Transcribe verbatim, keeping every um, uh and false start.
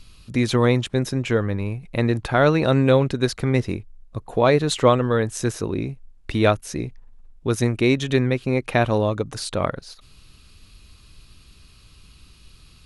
these arrangements in Germany, and entirely unknown to this committee, a quiet astronomer in Sicily, Piazzi, was engaged in making a catalogue of the stars.